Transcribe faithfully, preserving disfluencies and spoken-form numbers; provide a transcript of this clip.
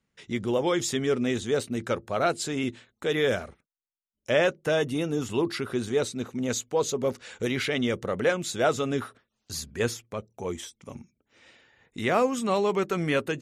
и главой всемирно известной корпорации «Карьер». Это один из лучших известных мне способов решения проблем, связанных с беспокойством. Я узнал об этом методе